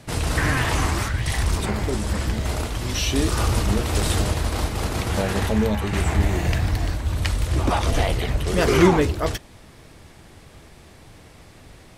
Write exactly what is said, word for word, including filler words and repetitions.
Touché. De toute façon. Enfin, on va tomber un truc dessus. Mortel. Merde, où mec? Hop.